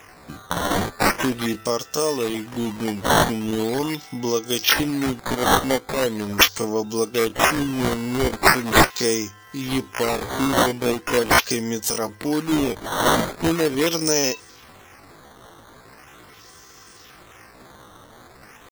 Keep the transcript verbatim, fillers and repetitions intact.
студии портала и Губин благочинный Краснокаменского, благочинной Нерчинской епархии Забайкальской митрополии и, наверное,